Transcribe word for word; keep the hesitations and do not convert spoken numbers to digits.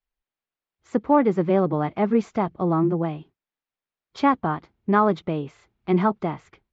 Support is available at every step along the way. Chatbot, knowledge base, and help desk.